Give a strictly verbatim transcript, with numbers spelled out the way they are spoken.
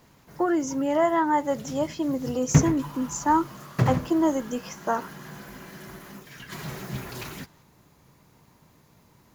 Ur yezmir ara ad d-yaf imedlisen n tensa akken ad d-ikter.